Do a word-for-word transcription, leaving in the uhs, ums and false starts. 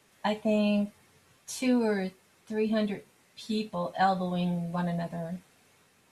I think two or three hundred people elbowing one another.